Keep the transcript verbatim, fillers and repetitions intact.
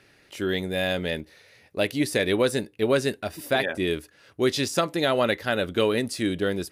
during them. And like you said, it wasn't, it wasn't effective, yeah. which is something I want to kind of go into during this